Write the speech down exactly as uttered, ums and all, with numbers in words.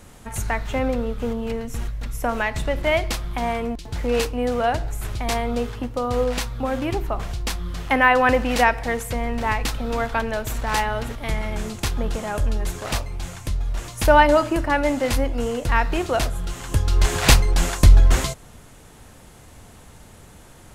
spectrum, and you can use so much with it and create new looks and make people more beautiful. And I want to be that person that can work on those styles and make it out in this world. So I hope you come and visit me at Byblos.